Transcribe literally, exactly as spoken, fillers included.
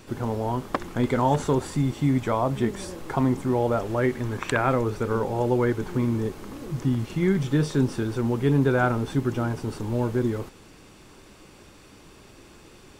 to come along. Now you can also see huge objects coming through all that light in the shadows that are all the way between the, the huge distances, and we'll get into that on the supergiants in some more video.